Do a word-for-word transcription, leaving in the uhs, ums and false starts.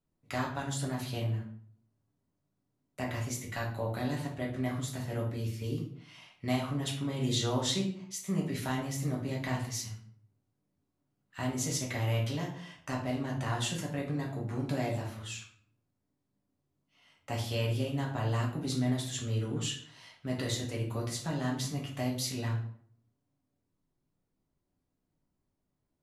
Κάπανο στον Αυχένα. Τα καθιστικά κόκαλα θα πρέπει να έχουν σταθεροποιηθεί, να έχουν ας πούμε ριζώσει στην επιφάνεια στην οποία κάθεσαι. Αν είσαι σε καρέκλα, τα πέλματά σου θα πρέπει να κουμπούν το έδαφος. Τα χέρια είναι απαλά κουμπισμένα στους μυρούς, με το εσωτερικό της παλάμης να κοιτάει ψηλά.